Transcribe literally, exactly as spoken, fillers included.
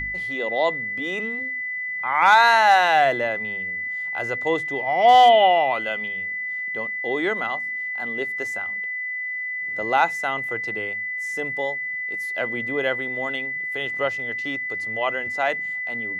Rabbil Alameen, as opposed to Alameen. Don't O your mouth and lift the sound. The last sound for today, simple. It's, we do it every morning. You finish brushing your teeth, put some water inside, and you